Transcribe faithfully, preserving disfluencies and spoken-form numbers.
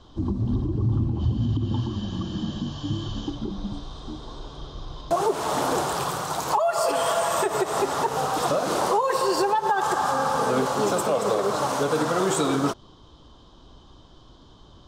Уши, животак. Ничего страшного. Это непривычно.